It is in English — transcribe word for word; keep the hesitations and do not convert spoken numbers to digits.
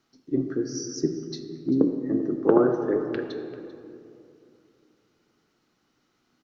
Imperceptibly, and the boy felt better.